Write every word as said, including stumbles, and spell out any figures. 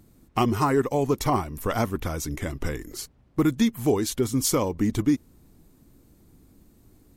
I'm hired all the time for advertising campaigns, but a deep voice doesn't sell B two B.